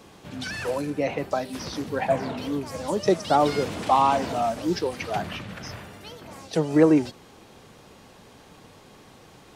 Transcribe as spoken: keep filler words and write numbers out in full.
He's going to get hit by these super heavy moves, and it only takes Bowser five uh, neutral interactions to really